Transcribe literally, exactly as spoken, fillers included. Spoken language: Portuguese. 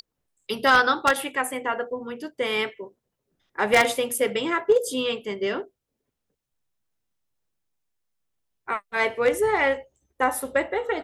Então ela não pode ficar sentada por muito tempo. A viagem tem que ser bem rapidinha, entendeu? Aí, pois é, tá super perfeito